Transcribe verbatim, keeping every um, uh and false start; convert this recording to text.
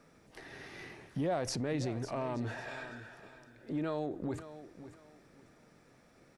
Yeah, it's amazing. Yeah, it's amazing. Um, you know, with